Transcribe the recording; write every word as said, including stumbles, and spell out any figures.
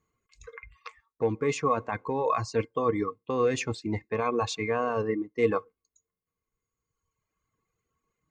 Pompeyo atacó a Sertorio, todo ello sin esperar la llegada de Metelo.